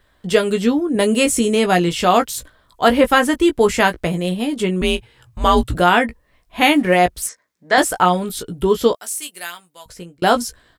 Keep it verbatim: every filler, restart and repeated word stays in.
जंगजू नंगे सीने वाले शॉर्ट्स और हिफाजती पोशाक पहने हैं जिनमें माउथ गार्ड, हैंड रैप्स, दस आउंस दो सौ अस्सी ग्राम बॉक्सिंग ग्लव्स